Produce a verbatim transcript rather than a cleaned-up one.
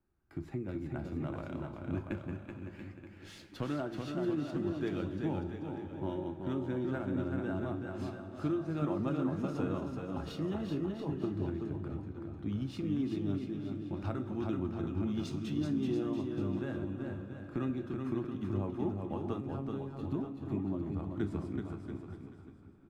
그 생각이 나셨나 봐요. 네. 저는 아직 십 년이 채 못 돼가지고 어, 그런 생각이 잘 안 나는데 아마 그런 생각을 얼마 전에 했었어요. 아, 십 년이 되면 또 어떤 도움이 될까? 또 이십 년이 되면 뭐 다른 부부들보다는 이십칠 년이에요 막 그런데 그런 게 또 부럽기도 하고 어떤 어떤 것도 궁금하기도 하고 그랬었습니다.